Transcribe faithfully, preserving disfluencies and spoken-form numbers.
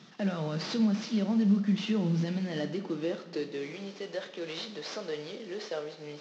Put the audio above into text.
Alors, ce mois-ci, les rendez-vous culture vous amènent à la découverte de l'unité d'archéologie de Saint-Denis, le service